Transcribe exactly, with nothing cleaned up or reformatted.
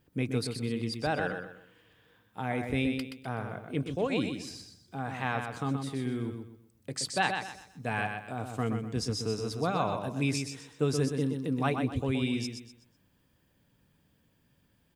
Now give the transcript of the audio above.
make those communities better. I think uh, employees uh, have come to expect that uh, from businesses as well, at least those in, in, enlightened employees